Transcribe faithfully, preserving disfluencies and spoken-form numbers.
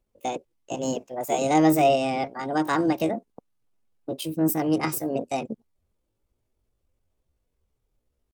بتاعت- يعني بتبقى زي لعبة زي معلومات عامة كده، وتشوف مثلا مين أحسن من التاني.